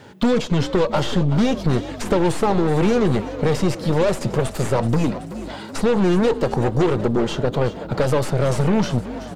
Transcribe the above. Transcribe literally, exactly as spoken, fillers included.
Точно, что о Шебекине с того самого времени российские власти просто забыли. Словно и нет такого города больше, который оказался разрушен